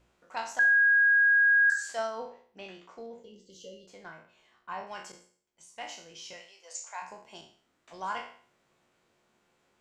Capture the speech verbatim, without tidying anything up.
Across the so many cool things to show you tonight. I want to especially show you this crackle paint. A lot of